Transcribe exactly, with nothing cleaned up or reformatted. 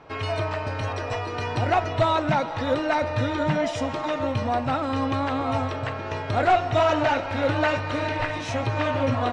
रब्बा लख लख शुक्र मनावा, रब्बा लख लख शुक्र